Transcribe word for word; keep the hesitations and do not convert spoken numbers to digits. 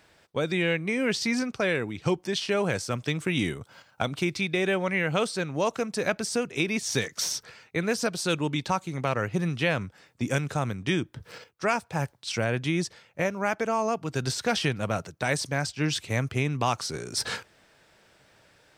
Whether you're a new or seasoned player, we hope this show has something for you. I'm K T Data, one of your hosts, and welcome to episode eighty-six. In this episode, we'll be talking about our hidden gem, the Uncommon Dupe, draft pack strategies, and wrap it all up with a discussion about the Dice Masters campaign boxes.